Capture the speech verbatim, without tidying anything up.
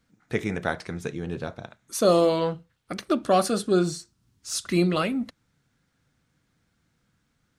picking the practicums that you ended up at? So I think the process was streamlined.